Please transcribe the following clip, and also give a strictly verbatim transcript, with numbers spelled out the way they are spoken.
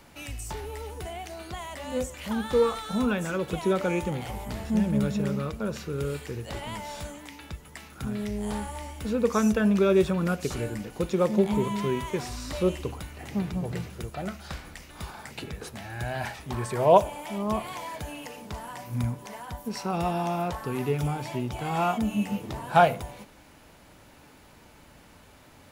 で本当は本来ならばこっち側から入れてもいいかもしれないですね。目頭側からスーッと入れていきます。はい、そうすると簡単にグラデーションがなってくれるんで、こっちが濃くついてスッとこうやってボケてくるかな。綺麗ですね。いいですよ。さーっと入れました。はい。